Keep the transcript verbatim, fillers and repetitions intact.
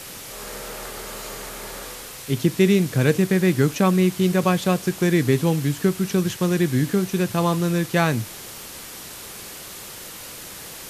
Ekiplerin Karatepe ve Gökçen mevkiinde başlattıkları beton büz köprü çalışmaları büyük ölçüde tamamlanırken